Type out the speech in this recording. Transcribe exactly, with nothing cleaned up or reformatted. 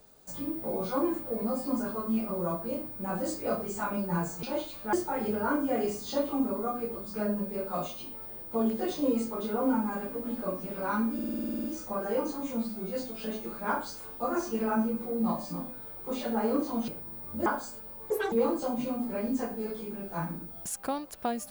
Położony w północno-zachodniej Europie, na wyspie o tej samej nazwie. Wyspa Irlandia jest trzecią w Europie pod względem wielkości. Politycznie jest podzielona na Republikę Irlandii, składającą się z dwudziestu sześciu hrabstw, oraz Irlandię Północną, posiadającą hrabstw, znajdującą się w granicach Wielkiej Brytanii. Skąd państwo